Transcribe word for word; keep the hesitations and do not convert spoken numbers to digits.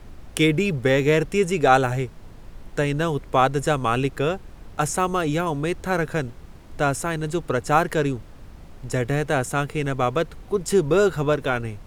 केॾी बेग़ैरतीअ जी ॻाल्हि आहे त इन उत्पाद जा मालिक असां मां इहा उमेद था रखनि त असां इन जो प्रचार करियूं, जॾहिं त असां खे इन बाबति कुझु बि ख़बर कान्हे।